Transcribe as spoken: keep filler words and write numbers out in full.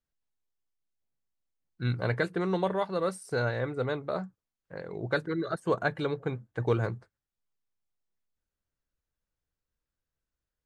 أمم، انا اكلت منه مره واحده بس آه، ايام زمان بقى. آه، وكلت منه اسوأ اكله ممكن تاكلها انت.